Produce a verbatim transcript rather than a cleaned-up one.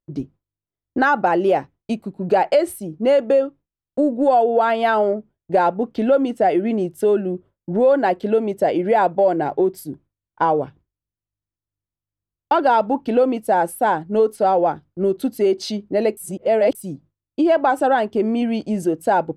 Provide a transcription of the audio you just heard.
dị. N'abalị a, ikuku ga-esi n'ebe ugwu ọwụwa anyanwụ ga-abụ kilomita iri na itoolu ruo na kilomita iri abụọ na otu awa. Ọ ga-abụ kilomita asaa n'otu awa n'ụtụtụ echi n'elekere isii. Ihe gbasara nke mmiri izo taa bụ